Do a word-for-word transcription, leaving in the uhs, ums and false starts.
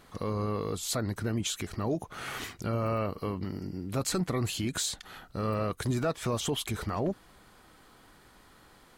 социально-экономических наук, доцент РАНХИКС, кандидат философских наук.